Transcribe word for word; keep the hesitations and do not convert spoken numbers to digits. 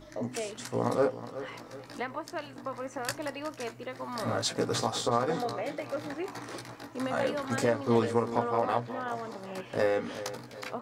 Okay. Le han puesto el vaporizador que le digo que tira como... Alright, so get this last side in. Como menta y cosas así. Y me ha caído mal. Okay, well, you want to pop out now? No, no aguanto. Um,